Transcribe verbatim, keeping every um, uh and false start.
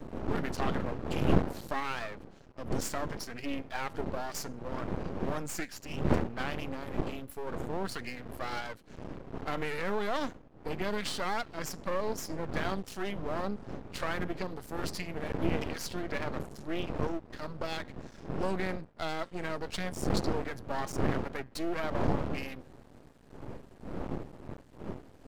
we're going to be talking about Game five of the Celtics and Heat after Boston won one sixteen to ninety-nine in Game four to force a Game five. I mean, here we are. They get a shot, I suppose, you know, down three one, trying to become the first team in N B A history to have a three oh comeback. Logan, uh, you know, the chances are still against Boston here, but they do have a home game.